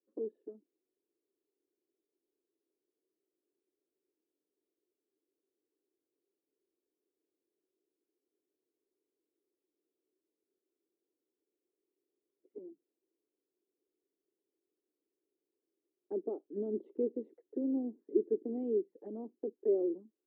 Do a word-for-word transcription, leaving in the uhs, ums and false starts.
puxo. Sim. Ah pá, não te esqueças que tu não, e depois também é isso, a nossa pele